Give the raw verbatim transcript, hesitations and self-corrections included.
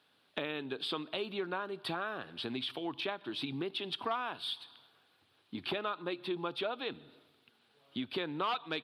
And some eighty or ninety times in these four chapters, he mentions Christ. You cannot make too much of him. You cannot make